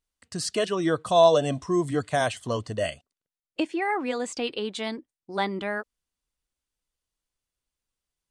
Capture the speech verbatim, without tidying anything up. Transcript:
to schedule your call and improve your cash flow today. If you're a real estate agent, lender,